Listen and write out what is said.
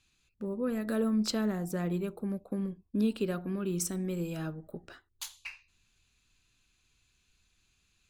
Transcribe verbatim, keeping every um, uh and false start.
Bw'oba oyagala omukyala azaalire kumukumu, nyiikira kumuliisa mmere ya bukupa.